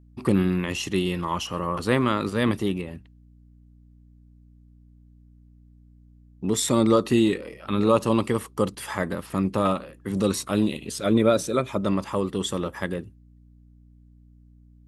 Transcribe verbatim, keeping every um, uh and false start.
ممكن عشرين عشرة زي ما زي ما تيجي يعني. بص انا دلوقتي انا دلوقتي وانا كده فكرت في حاجة، فانت افضل اسألني اسألني بقى اسئلة لحد ما تحاول توصل للحاجة دي.